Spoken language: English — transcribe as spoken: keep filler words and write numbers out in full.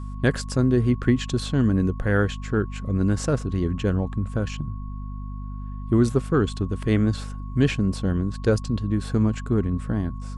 Next Sunday he preached a sermon in the parish church on the necessity of general confession. It was the first of the famous mission sermons destined to do so much good in France.